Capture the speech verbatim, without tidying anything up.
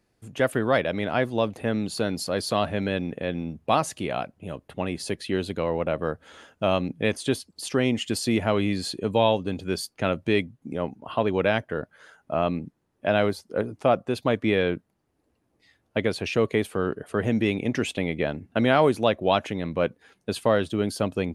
Jeffrey Wright. I mean, I've loved him since I saw him in in Basquiat, you know, twenty-six years ago or whatever. Um, it's just strange to see how he's evolved into this kind of big, you know, Hollywood actor. Um, and I was I thought this might be a, I guess, a showcase for for him being interesting again. I mean, I always like watching him, but as far as doing something